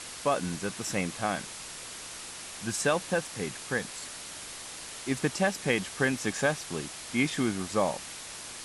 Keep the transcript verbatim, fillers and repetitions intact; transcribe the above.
buttons at the same time. The self-test page prints. If the test page prints successfully, the issue is resolved.